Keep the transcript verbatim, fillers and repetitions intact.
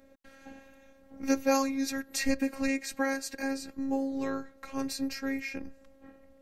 The values are typically expressed as molar concentration.